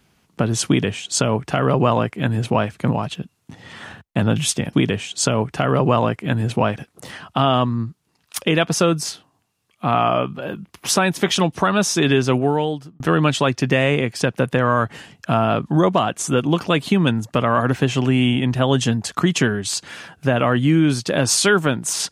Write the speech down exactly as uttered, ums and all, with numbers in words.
but is Swedish. So Tyrell Wellick and his wife can watch it and understand Swedish. So Tyrell Wellick and his wife. Um, eight episodes. Uh, science fictional premise. It is a world very much like today, except that there are uh, robots that look like humans but are artificially intelligent creatures that are used as servants